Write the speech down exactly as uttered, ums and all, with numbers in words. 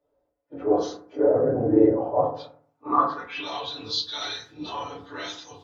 It was glaringly hot. Not a cloud in the sky, nor a breath of